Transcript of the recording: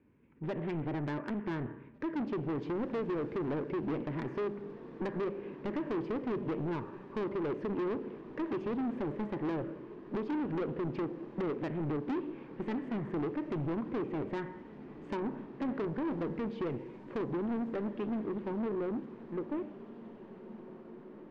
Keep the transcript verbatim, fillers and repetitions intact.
Vận hành và đảm bảo an toàn các công trình hồ chứa, đê điều, thủy lợi, thủy điện và hạ du, đặc biệt là các hồ chứa thủy điện nhỏ, hồ thủy lợi xung yếu, các vị trí đang xảy ra sạt lở, bố trí lực lượng thường trực để vận hành điều tiết và sẵn sàng xử lý các tình huống có thể xảy ra. sáu. Tăng cường các hoạt động tuyên truyền, phổ biến hướng dẫn kỹ năng ứng phó mưa lớn, lũ quét,